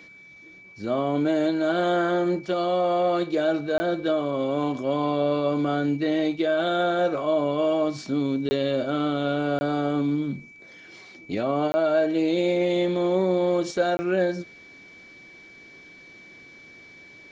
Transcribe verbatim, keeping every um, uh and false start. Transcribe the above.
ضامنم تا گردد آقا من دگر آسوده ام. یا علی مسرز